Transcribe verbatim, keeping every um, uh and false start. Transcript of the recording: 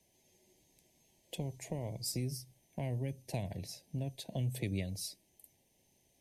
Tortoises are reptiles, not amphibians.